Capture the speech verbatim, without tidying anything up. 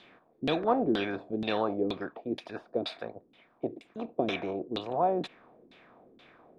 No wonder this vanilla yogurt tastes disgusting. Its eat-by date was last